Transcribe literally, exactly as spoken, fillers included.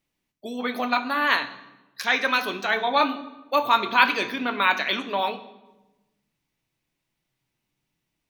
กูเป็นคนรับหน้าใครจะมาสนใจว่าว่าว่าความผิดพลาดที่เกิดขึ้นมันมาจากไอ้ลูกน้อง